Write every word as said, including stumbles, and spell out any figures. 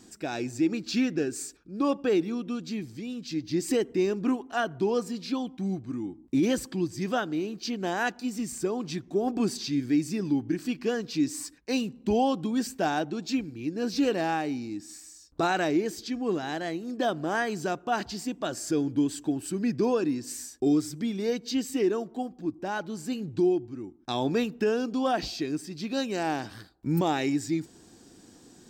emitidas no período de vinte de setembro a doze de outubro, exclusivamente na aquisição de combustíveis e lubrificantes em todo o estado de Minas Gerais. Para estimular ainda mais a participação dos consumidores, os bilhetes serão computados em dobro, aumentando a chance de ganhar. Mais informações